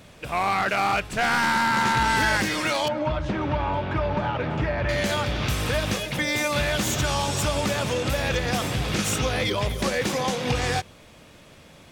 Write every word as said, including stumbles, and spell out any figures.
Heart attack! If you know what you want, go out and get it. If the feeling's strong, don't ever let it sway your faith from where.